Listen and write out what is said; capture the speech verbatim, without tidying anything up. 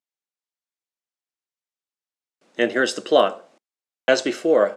And here's the plot. As before,